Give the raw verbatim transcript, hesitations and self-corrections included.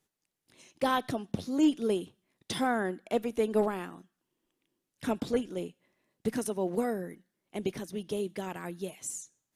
God completely turned everything around. Completely. Because of a word and because we gave God our yes.